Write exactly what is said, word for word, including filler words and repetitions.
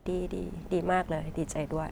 ดีดีดีมากเลยดีใจด้วย